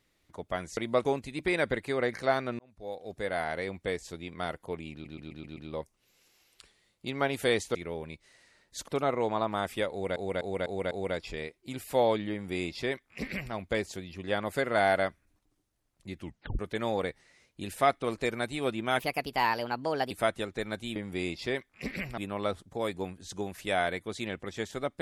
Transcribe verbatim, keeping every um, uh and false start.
Panzi ribalconti di pena perché ora il clan non può operare, è un pezzo di Marco Lillo. Il manifesto Ironi. Scontano a Roma la mafia, ora, ora, ora, ora, ora c'è. Il Foglio invece ha un pezzo di Giuliano Ferrara di tutto tenore. Il fatto alternativo di Mafia Capitale, una bolla di fatti alternativi invece non la puoi sgonfiare, così nel processo d'appello